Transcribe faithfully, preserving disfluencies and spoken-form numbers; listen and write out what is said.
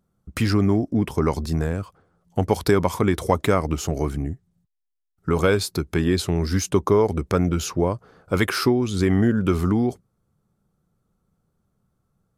Pigeonneau, outre l'ordinaire, emportait au bas les trois quarts de son revenu. Le reste payait son juste au corps de panne de soie, avec choses et mules de velours